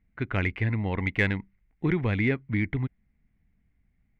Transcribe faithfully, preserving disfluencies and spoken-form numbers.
കളിക്കാനും ഓർമ്മിക്കാനും ഒരു വലിയ വീട്ടുമു